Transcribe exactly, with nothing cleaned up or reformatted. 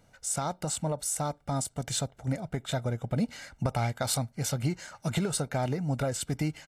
सात दशमलव सात पाँच प्रतिशत पुग्ने अपेक्षा गरेको पनि बताएका छन्। यसअघि अघिल्लो सरकारले मुद्रास्फीति